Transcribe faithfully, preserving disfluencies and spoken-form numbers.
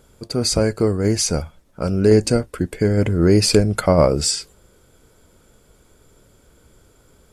motorcycle racer and later prepared racing cars.